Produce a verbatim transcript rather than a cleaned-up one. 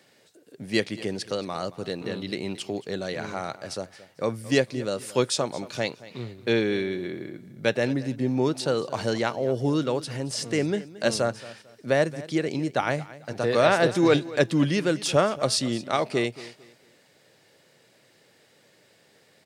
virkelig genskrevet meget på den der lille intro, eller jeg har, altså, jeg har virkelig været frygtsom omkring, øh, hvordan ville det blive modtaget, og havde jeg overhovedet lov til at have en stemme? Altså, hvad er det, det giver dig ind i dig, at der gør, at du, at du alligevel tør at sige, okay,